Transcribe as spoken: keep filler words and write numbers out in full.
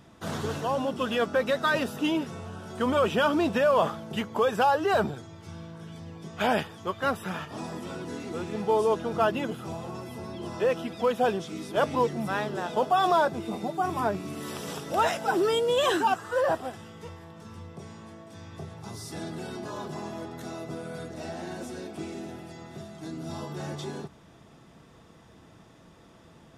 Pessoal, Mutulinha, eu peguei com a skin que o meu genro me deu, ó. Que coisa linda. Ai, tô cansado. Desembolou aqui um cadinho. Vê que coisa linda. É bruto. Vai lá. Vamos pra mais, pessoal. Vamos pra mais. Oi, menino.